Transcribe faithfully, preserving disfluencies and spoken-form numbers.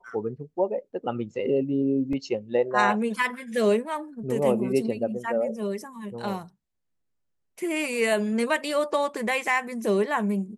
của bên Trung Quốc ấy, tức là mình sẽ đi di chuyển lên À, uh, mình sang biên giới đúng không? Từ đúng rồi, thành phố đi Hồ di Chí chuyển ra Minh mình biên sang biên giới, giới xong rồi. đúng rồi. Ờ. Thế thì ờ, nếu mà đi ô tô từ đây ra biên giới là mình